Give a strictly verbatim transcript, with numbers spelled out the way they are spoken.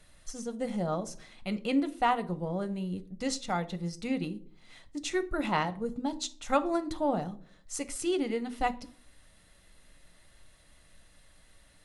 of the hills and indefatigable in the discharge of his duty, the trooper had, with much trouble and toil, succeeded in effecting